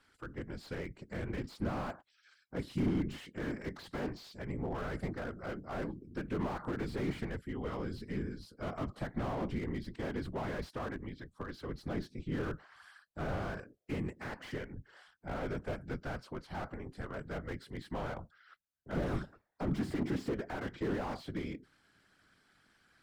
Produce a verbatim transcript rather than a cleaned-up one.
for goodness sake. And it's not a huge uh, expense anymore. I think I, I, I, the democratization, if you will, is, is uh, of technology in music ed is why I started Music First. So it's nice to hear uh, in action uh, that, that, that that's what's happening, Tim. That makes me smile. Uh, I'm just interested, out of curiosity,